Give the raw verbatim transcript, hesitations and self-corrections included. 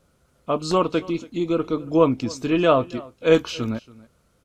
Обзор таких игр как гонки, стрелялки, экшены.